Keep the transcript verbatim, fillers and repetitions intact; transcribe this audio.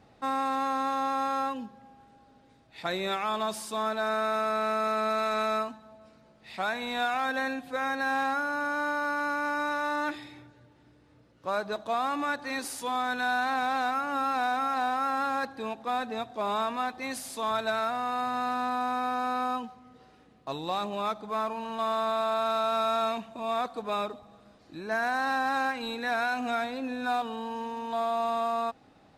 حي على الصلاة حي على الفلاح قد قامت الصلاة قد قامت الصلاة الله أكبر الله أكبر لا إله إلا الله.